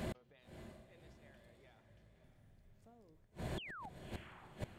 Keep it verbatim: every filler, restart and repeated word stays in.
event in this area, yeah. Vogue.